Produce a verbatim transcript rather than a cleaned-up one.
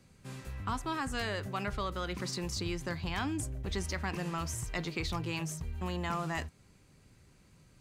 Osmo has a wonderful ability for students to use their hands, which is different than most educational games. We know that